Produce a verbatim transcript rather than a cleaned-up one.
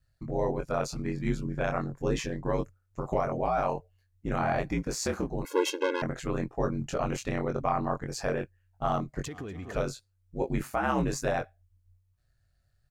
more with uh, some of these views we've had on inflation and growth for quite a while. You know, I, I think the cyclical inflation dynamic is really important to understand where the bond market is headed, um, particularly because what we found is that